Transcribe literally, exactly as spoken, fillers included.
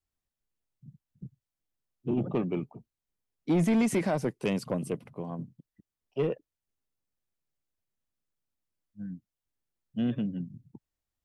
बिल्कुल बिल्कुल, इजीली सिखा सकते हैं इस कॉन्सेप्ट को हम कि हम्म हम्म हम्म हम्म।